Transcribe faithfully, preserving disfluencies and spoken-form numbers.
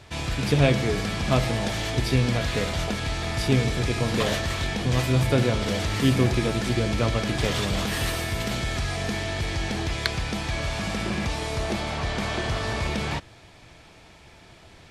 いち早くハーフの一員になってチームに溶け込んでマツダスタジアムでいい投球ができるように頑張っていきたいと思います。